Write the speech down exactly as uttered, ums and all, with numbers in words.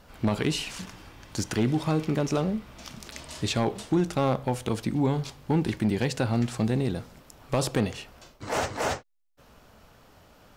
mache ich das Drehbuch halten ganz lange. Ich schaue ultra oft auf die Uhr und ich bin die rechte Hand von der Nele. Was bin ich?